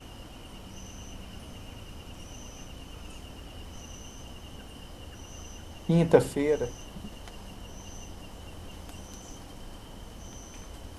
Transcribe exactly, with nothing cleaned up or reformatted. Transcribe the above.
Quinta-feira.